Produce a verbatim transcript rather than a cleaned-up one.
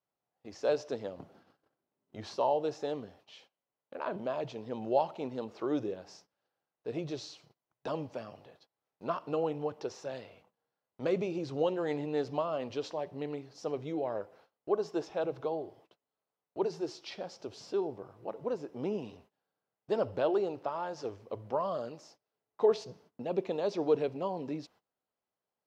He says to him, you saw this image. And I imagine him walking him through this, that he just dumbfounded, not knowing what to say. Maybe he's wondering in his mind, just like maybe some of you are, what is this head of gold? What is this chest of silver? What, what does it mean? Then a belly and thighs of, of bronze. Of course, Nebuchadnezzar would have known these.